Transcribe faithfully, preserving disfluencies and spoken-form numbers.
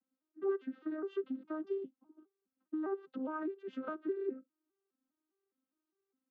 Dois tu faire ce qu'il t'a dit? Lave-toi et tu seras pur.